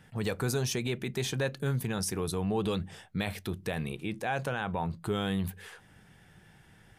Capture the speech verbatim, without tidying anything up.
hogy a közönségépítésedet önfinanszírozó módon meg tud tenni. Itt általában könyv,